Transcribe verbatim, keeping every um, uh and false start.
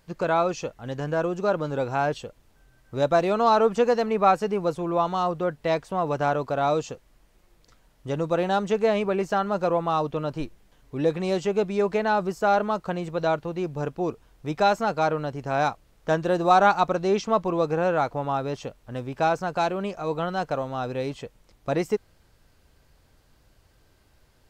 કરાયો છે અને ધંધા રોજગાર બંધ રખાયા છે। વેપારીઓનો આરોપ છે કે તેમની પાસેથી વસૂલવામાં આવતો ટેક્સમાં વધારો કરાયો છે, જેનું પરિણામ છે કે અહીં બલિસ્તાનમાં કરવામાં આવતો નથી। ઉલ્લેખનીય છે કે પીઓકેના આ વિસ્તારમાં ખનિજ પદાર્થોથી ભરપૂર વિકાસના કાર્યો નથી થયા। તંત્ર દ્વારા આ પ્રદેશમાં પૂર્વગ્રહ રાખવામાં આવે છે અને વિકાસના કાર્યોની અવગણના કરવામાં આવી રહી છે। પરિસ્થિતિ